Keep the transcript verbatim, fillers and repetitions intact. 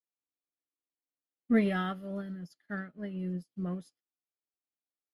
Ryavallen is currently used most